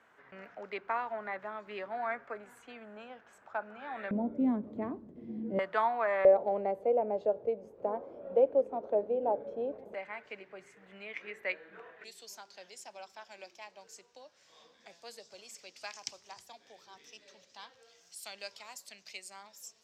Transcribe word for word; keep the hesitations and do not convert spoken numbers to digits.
Au départ, on avait environ un policier unir qui se promenait. On a monté en quatre, euh, dont euh, on essaie la majorité du temps d'être au centre-ville à pied. Considérant que les policiers d'unir risquent d'être plus au centre-ville, ça va leur faire un local. Donc, c'est pas un poste de police qui va être ouvert à la population pour rentrer tout le temps. C'est un local, c'est une présence